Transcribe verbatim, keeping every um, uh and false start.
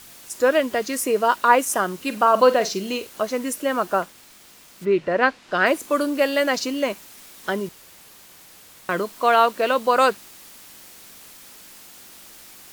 रेस्टॉरंटाची सेवा आयज सामकी बाबत आशिल्ली अशें दिसलें म्हाका. वेटराक कांयच पडून गेल्लें नाशिल्लें आनी हाडूंक कळाव केलो बरोच.